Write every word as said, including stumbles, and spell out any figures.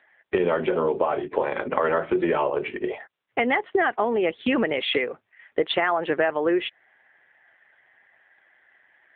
in our general body plan or in our physiology. And that's not only a human issue, the challenge of evolution.